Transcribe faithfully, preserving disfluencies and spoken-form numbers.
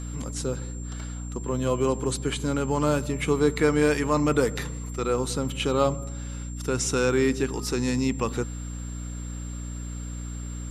ať se to pro něho bylo prospěšné nebo ne. Tím člověkem je Ivan Medek, kterého jsem včera v té sérii těch ocenění plaket